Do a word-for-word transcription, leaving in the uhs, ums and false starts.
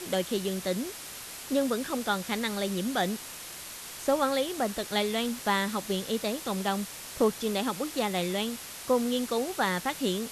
đôi khi dương tính, nhưng vẫn không còn khả năng lây nhiễm bệnh. Sở Quản lý Bệnh tật Đài Loan và Học viện Y tế Cộng đồng thuộc Trường Đại học Quốc gia Đài Loan cùng nghiên cứu và phát hiện